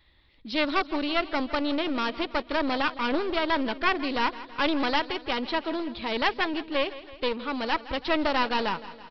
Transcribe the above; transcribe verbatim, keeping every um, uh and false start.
जेव्हा कुरिअर कंपनीने माझे पत्र मला आणून द्यायला नकार दिला आणि मला ते त्यांच्याकडून घ्यायला सांगितले तेव्हा मला प्रचंड राग आला.